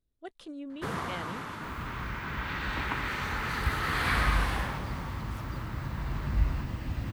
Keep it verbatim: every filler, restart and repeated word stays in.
What can you mean, Annie?